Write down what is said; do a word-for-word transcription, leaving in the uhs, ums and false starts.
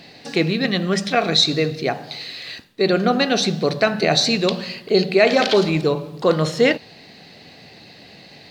que viven en nuestra residencia. Pero no menos importante ha sido el que haya podido conocer